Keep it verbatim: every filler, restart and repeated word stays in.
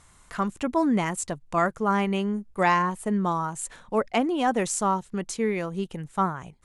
comfortable nest of bark lining, grass, and moss, or any other soft material he can find.